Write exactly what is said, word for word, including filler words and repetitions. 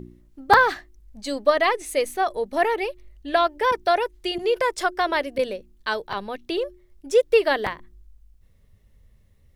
ବାଃ, ଯୁବରାଜ ଶେଷ ଓଭରରେ ଲଗାତର ତିନିଟା ଛକା ମାରିଦେଲେ ଆଉ ଆମ ଟିମ୍ ଜିତିଗଲା ।